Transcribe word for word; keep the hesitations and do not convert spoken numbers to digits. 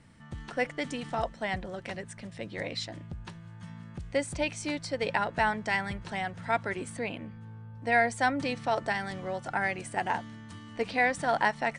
Click the default plan to look at its configuration. This takes you to the Outbound Dialing Plan property screen. There are some default dialing rules already set up. The Carousel F X